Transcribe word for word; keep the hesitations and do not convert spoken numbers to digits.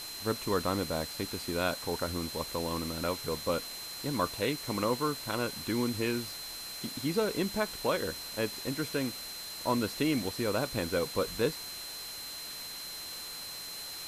rip to our Diamondbacks. Hate to see that. Cole Calhoun's left alone in that outfield. But, yeah, Marte coming over, kind of doing his... He, he's an impact player. It's interesting on this team. We'll see how that pans out. But this